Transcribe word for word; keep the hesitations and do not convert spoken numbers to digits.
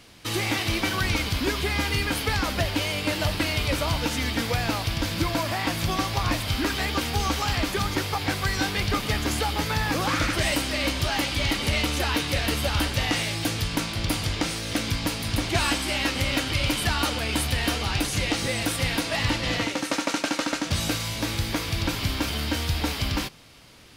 Can't even read, you can't even spell. Begging and loving is all that you do well. Your head's full of lies, your neighbor's full of lead. Don't you fucking breathe, let me go get yourself a man. Crispy Blake and hitchhikers are they. Goddamn hippies always smell like shit, piss, and mayonnaise.